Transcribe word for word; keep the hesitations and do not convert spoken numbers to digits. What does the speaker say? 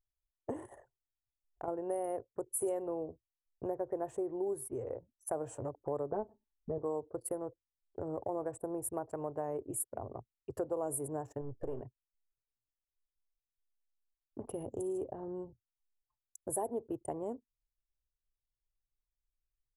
Ali ne po cijenu nekakve naše iluzije savršenog poroda, nego po cijenu uh, onoga što mi smatramo da je ispravno. I to dolazi iz naše nutrine. Ok, i um, zadnje pitanje